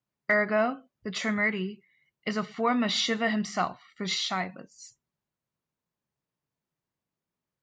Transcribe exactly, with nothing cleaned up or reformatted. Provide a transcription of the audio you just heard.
Ergo, the Trimurti is a form of Shiva himself for Shaivas.